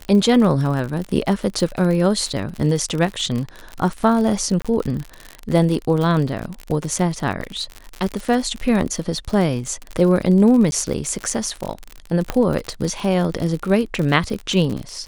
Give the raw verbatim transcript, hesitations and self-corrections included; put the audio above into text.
In general, however, the efforts of Ariosto in this direction are far less important than the Orlando or the Satires. At the first appearance of his plays, they were enormously successful, and the poet was hailed as a great dramatic genius.